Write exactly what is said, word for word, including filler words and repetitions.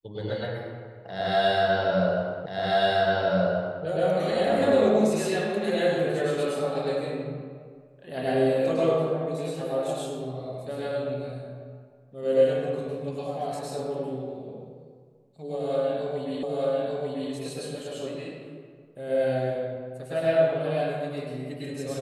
مطلوب منك آه آه لا يعني هذا هو الأساس، يعني ممكن أعمل الكاشير صراحة، لكن يعني طلب محمد يصحى على شخصه فعلا مبالغ ممكن تتضخم على أساس برضه هو هو بي هو هو بيستثمر في نفسه شويتين. آه، ففعلا الموضوع يعني مجهد جدا، سواء